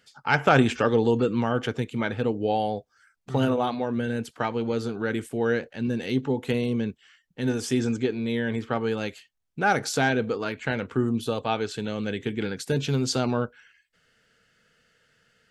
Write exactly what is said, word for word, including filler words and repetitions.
I thought he struggled a little bit in March. I think he might have hit a wall, playing mm-hmm. a lot more minutes, probably wasn't ready for it. And then April came and into the season's getting near, and he's probably like not excited, but like trying to prove himself, obviously knowing that he could get an extension in the summer.